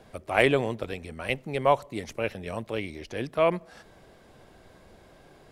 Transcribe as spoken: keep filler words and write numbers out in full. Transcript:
Verteilung unter den Gemeinden gemacht, die entsprechende Anträge gestellt haben.